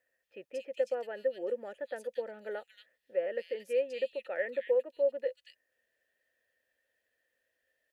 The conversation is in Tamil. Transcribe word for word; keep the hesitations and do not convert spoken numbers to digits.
சித்தி சித்தப்பா வந்து ஒரு மாசம் தங்க போறாங்களாம். வேலை செஞ்சே இடுப்பு கழண்டு போக போகுது.